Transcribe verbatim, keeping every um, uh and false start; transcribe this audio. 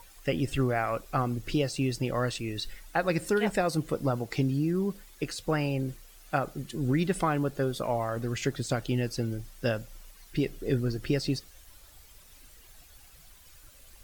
that you threw out, um, the P S Us and the R S Us, at like a thirty thousand yeah. foot level, can you explain, uh, redefine what those are, the restricted stock units and the, the P, it was a P S Us?